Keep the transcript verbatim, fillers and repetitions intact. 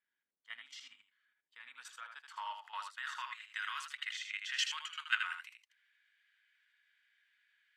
یعنی چی؟ یعنی به صورت تاق باز بخوابید، دراز بکشید، چشماتون رو ببندید.